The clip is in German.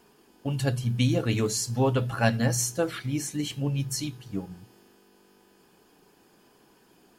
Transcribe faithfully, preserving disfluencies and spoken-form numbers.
Unter Tiberius wurde Praeneste schließlich Municipium.